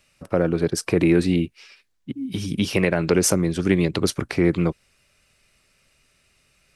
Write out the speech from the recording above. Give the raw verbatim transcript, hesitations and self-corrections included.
para los seres queridos y, y, y generándoles también sufrimiento, pues porque no